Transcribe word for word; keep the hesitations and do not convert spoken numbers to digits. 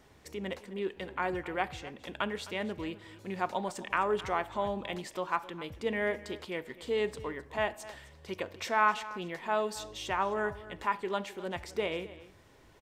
sixty minute commute in either direction, and understandably, when you have almost an hour's drive home and you still have to make dinner, take care of your kids or your pets, take out the trash, clean your house, shower, and pack your lunch for the next day,